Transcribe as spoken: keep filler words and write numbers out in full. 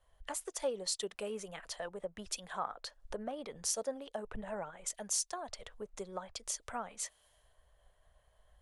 As the tailor stood gazing at her with a beating heart, the maiden suddenly opened her eyes and started with delighted surprise.